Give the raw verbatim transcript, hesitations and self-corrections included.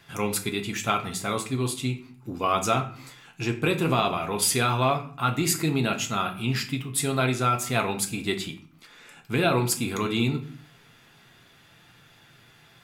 rómske deti v štátnej starostlivosti uvádza, že pretrváva rozsiahla a diskriminačná inštitucionalizácia rómskych detí. Veľa rómskych rodín